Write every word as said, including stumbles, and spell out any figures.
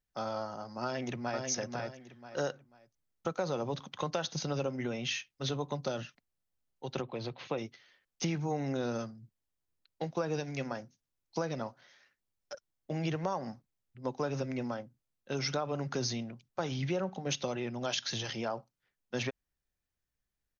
a Angrima, etcétera. Uh, por acaso, olha, vou-te contar esta cena de Euromilhões, mas eu vou contar outra coisa que foi. Tive um, uh, um colega da minha mãe, colega não, um irmão do meu colega da minha mãe, uh, jogava num casino. Pá, e vieram com uma história, eu não acho que seja real, mas